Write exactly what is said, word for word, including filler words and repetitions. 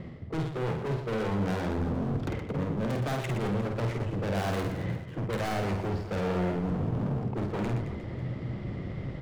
Questo, questo è un, non è facile, non è facile superare, superare questo, questo